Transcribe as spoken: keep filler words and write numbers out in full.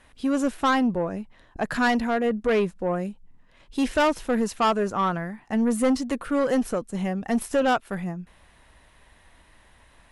He was a fine boy, a kind-hearted, brave boy. He felt for his father's honor, and resented the cruel insult to him, and stood up for him.